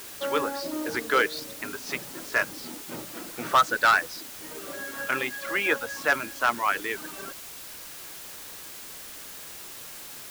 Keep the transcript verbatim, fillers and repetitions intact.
Willis is a ghost in the sixth sense. Mufasa dies. Only three of the seven samurai live.